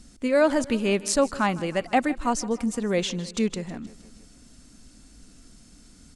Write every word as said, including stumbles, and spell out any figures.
The Earl has behaved so kindly that every possible consideration is due to him.